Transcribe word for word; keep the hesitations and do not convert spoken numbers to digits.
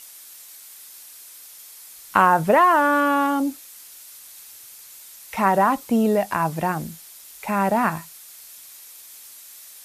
Avram. קראתי לאברהם. קרא.